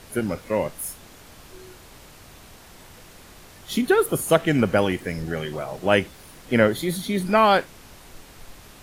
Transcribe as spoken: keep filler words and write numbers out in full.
It's in my thoughts. She does the suck in the belly thing really well. Like, you know, she's she's not